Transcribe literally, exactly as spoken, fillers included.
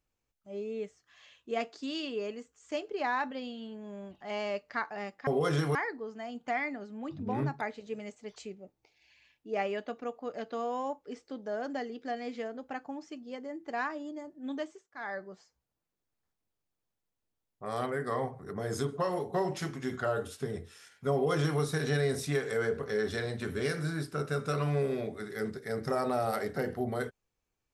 Isso. E aqui eles sempre abrem é, ca é, cargos, né, internos muito bom uhum. na parte administrativa. E aí eu tô, procur... eu tô estudando ali, planejando para conseguir adentrar aí, né, num desses cargos. Ah, legal. Mas qual, qual o tipo de cargos tem? Não, hoje você gerencia, é, é gerente de vendas e está tentando um, entrar na Itaipu